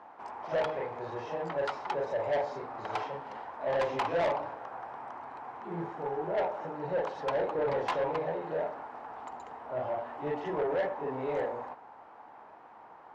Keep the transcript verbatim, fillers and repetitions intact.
jumping position. That's, that's a half seat position. And as you jump, you fold up from the hips, right? Go ahead, show me how you jump. Uh-huh. You're too erect in the air.